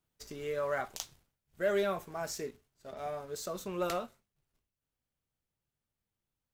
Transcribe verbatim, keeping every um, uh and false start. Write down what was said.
T L rapper. Very own from my city. So uh, let's show some love.